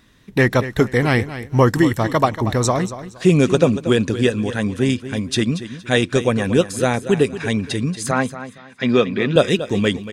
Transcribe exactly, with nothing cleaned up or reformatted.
Đề cập thực tế này, mời quý vị và các bạn cùng theo dõi. Khi người có thẩm quyền thực hiện một hành vi hành chính hay cơ quan nhà nước ra quyết định hành chính sai, ảnh hưởng đến lợi ích của mình